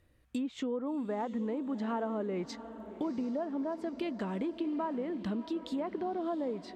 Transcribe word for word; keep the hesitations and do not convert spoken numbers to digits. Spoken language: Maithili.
ई शोरूम वैध नहीं बुझा रहल अछि। ओ डीलर हमरा सबके गाड़ी किनबा लेल धमकी किएक दऽ रहल अछि?